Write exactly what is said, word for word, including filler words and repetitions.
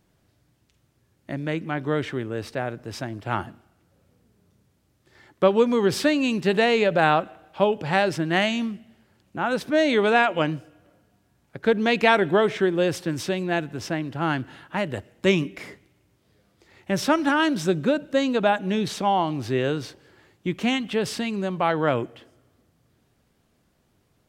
and make my grocery list out at the same time. But when we were singing today about hope has a name, not as familiar with that one. I couldn't make out a grocery list and sing that at the same time. I had to think. And sometimes the good thing about new songs is you can't just sing them by rote.